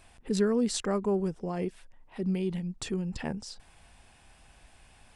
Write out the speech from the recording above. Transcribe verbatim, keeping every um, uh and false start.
His early struggle with life had made him too intense.